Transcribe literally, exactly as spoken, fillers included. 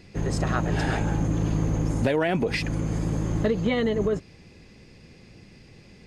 this to happen tonight. They were ambushed. But again, and it was